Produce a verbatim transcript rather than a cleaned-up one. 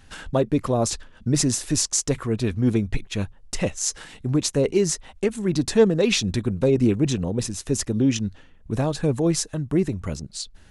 might be classed Missus Fisk's decorative moving picture, Tess, in which there is every determination to convey the original Missus Fisk illusion without her voice and breathing presence.